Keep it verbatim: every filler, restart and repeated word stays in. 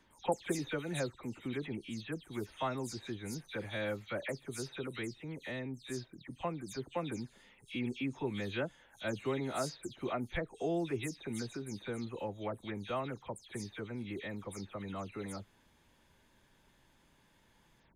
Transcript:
COP twenty-seven has concluded in Egypt with final decisions that have uh, activists celebrating and dis- despondent in equal measure. Uh, joining us to unpack all the hits and misses in terms of what went down at COP twenty-seven, Ye-Anne Govindsamy now joining us.